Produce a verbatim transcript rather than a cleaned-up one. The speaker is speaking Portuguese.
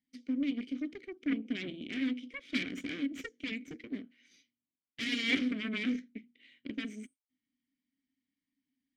Tipo, amiga, que roupa que eu ponho pra ir? Ah, o que que eu faço? Ah, não sei o que, não sei o que lá. É, né? Eu faço